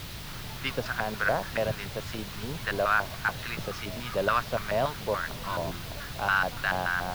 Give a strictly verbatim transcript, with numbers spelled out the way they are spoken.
Dito sa Canberra, meron din sa Sydney, dalawa actually sa Sydney, dalawa sa Melbourne, oo. At, ah